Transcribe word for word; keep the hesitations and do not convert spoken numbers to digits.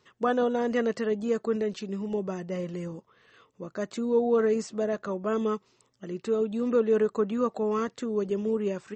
Bwana Hollande anatarajia kwenda nchini humo baadaye leo. Wakati huo huo, Rais Barack Obama alitoa ujumbe uliorekodiwa kwa watu wa Jamhuri ya Afrika